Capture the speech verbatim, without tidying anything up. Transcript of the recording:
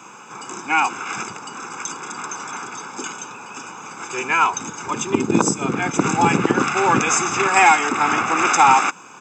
Now, okay, now, what you need this uh, extra line here for, this is your halyard coming from the top.